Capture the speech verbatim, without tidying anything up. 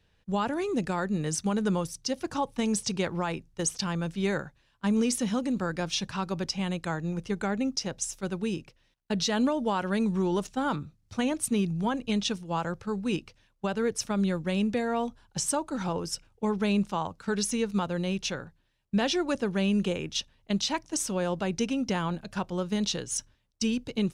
Watering the garden is one of the most difficult things to get right this time of year. I'm Lisa Hilgenberg of Chicago Botanic Garden with your gardening tips for the week. A general watering rule of thumb. Plants need one inch of water per week, whether it's from your rain barrel, a soaker hose, or rainfall, courtesy of Mother Nature. Measure with a rain gauge and check the soil by digging down a couple of inches. Deep in